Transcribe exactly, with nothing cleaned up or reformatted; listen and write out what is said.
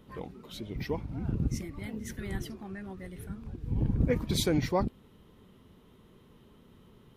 Donc c'est notre choix. S'il y a bien une discrimination quand même envers les femmes? Écoutez, c'est un choix.